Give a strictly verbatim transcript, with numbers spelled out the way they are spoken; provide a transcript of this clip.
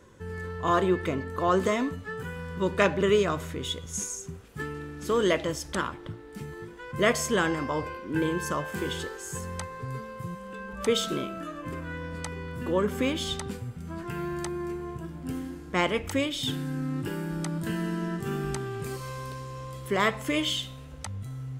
or you can call them vocabulary of fishes. So let us start. Let's learn about names of fishes. Fish name: goldfish, parrotfish, flatfish,